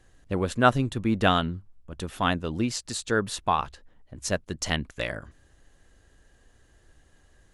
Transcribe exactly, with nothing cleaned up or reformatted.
There was nothing to be done but to find the least disturbed spot and set the tent there.